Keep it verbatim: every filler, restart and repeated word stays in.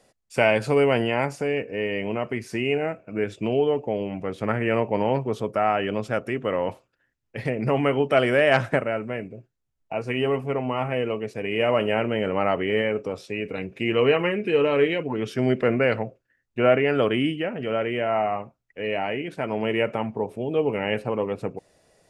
O sea, eso de bañarse en una piscina desnudo con personas que yo no conozco, eso está, yo no sé a ti, pero eh, no me gusta la idea realmente. Así que yo prefiero más eh, lo que sería bañarme en el mar abierto, así, tranquilo. Obviamente yo lo haría porque yo soy muy pendejo. Yo lo haría en la orilla, yo lo haría eh, ahí, o sea, no me iría tan profundo porque nadie sabe lo que se puede.